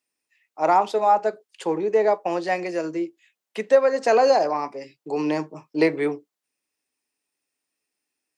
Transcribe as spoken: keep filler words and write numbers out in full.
आराम से वहाँ तक छोड़ भी देगा, पहुँच जाएँगे जल्दी। कितने बजे चला जाए वहाँ पे घूमने लेक व्यू?